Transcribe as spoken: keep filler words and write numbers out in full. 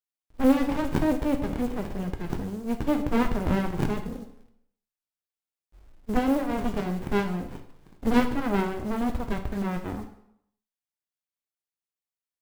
When you have two deep interest in a person, you take back and down the sentence. Then there is again silence, and after a while, Lena took up the novel.